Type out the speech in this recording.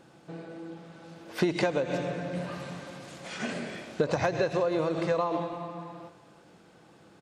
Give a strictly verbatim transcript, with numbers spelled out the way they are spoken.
في كبد. نتحدث أيها الكرام